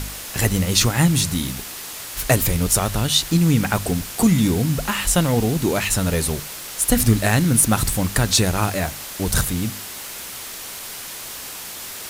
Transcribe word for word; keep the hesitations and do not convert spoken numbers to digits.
غادي نعيشوا عام جديد في ألفين وتسعطاش، انوي معكم كل يوم باحسن عروض واحسن ريزو. استفدوا الان من سمارت فون فور جي رائع وتخفيض